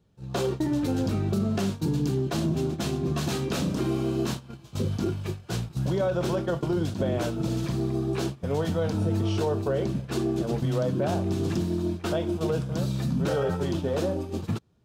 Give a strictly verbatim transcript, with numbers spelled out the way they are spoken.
We are the Blicker Blues Band, and we're going to take a short break, and we'll be right back. Thanks for listening. We really appreciate it.